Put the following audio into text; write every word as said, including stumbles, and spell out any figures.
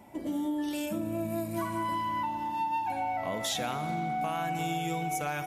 好想把你拥在